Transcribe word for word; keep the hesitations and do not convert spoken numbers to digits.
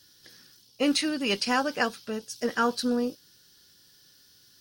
into the Italic alphabets and ultimately